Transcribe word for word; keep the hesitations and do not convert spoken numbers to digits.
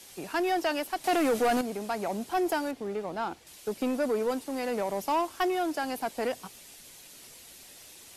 한 위원장의 사퇴를 요구하는 이른바 연판장을 돌리거나 또 긴급 의원총회를 열어서 한 위원장의 사퇴를